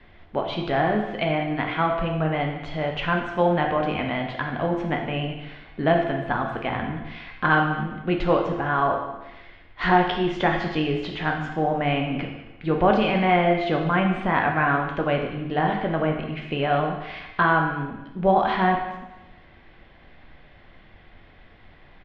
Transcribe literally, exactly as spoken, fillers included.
what she does in helping women to transform their body image and ultimately love themselves again. Um, we talked about her key strategies to transforming your body image, your mindset around the way that you look and the way that you feel, um, what her